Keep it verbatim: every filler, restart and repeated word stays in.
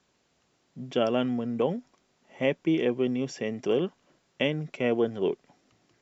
Jalan Mendong Happy Avenue Central and Cavan Road